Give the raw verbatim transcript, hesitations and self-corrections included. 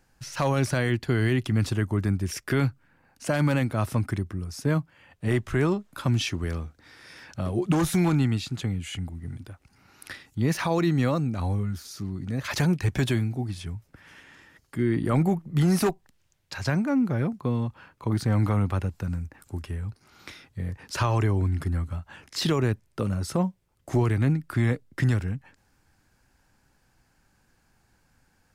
사월 사일 토요일 김현철의 골든디스크 사이먼 앤 가펑클이 불렀어요. April Come She Will. 아, 노승호 님이 신청해 주신 곡입니다. 이게 사월이면 나올 수 있는 가장 대표적인 곡이죠. 그 영국 민속 자장가인가요? 그, 거기서 영감을 받았다는 곡이에요. 예, 사월에 온 그녀가 칠월에 떠나서 구월에는 그, 그녀를